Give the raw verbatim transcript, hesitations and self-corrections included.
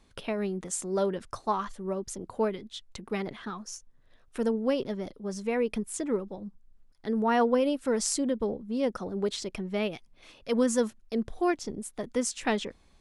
carrying this load of cloth, ropes, and cordage to Granite House, for the weight of it was very considerable, and while waiting for a suitable vehicle in which to convey it, it was of importance that this treasure